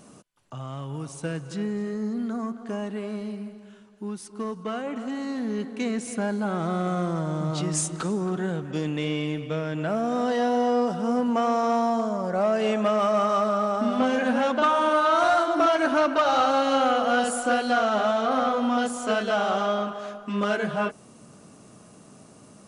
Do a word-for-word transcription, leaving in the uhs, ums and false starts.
आओ सजनों करे उसको बढ़ के सलाम, जिसको रब ने बनाया हमारा इमाम। मरहबा मरहबा अस्सलाम अस्सलाम मरहबा।